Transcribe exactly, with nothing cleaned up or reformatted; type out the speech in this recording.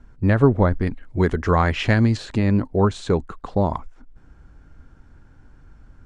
Never wipe it with a dry chamois skin or silk cloth.